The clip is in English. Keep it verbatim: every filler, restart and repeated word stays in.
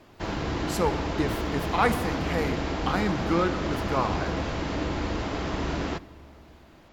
So if, if I think, hey, I am good with God,